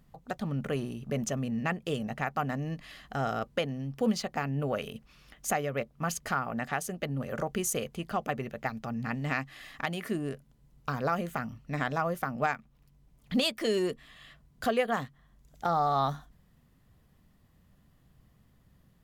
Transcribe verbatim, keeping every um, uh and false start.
รัฐมนตรีเบนจามินนั่นเองนะคะตอนนั้นเอ่อเป็นผู้บัญชาการหน่วยไซเรตมัสคาวนะคะซึ่งเป็นหน่วยรบพิเศษที่เข้าไปปฏิบัติการตอนนั้นนะคะอันนี้คืออ่าเล่าให้ฟังนะคะเล่าให้ฟังว่านี่คือเขาเรียกว่าเอ่อ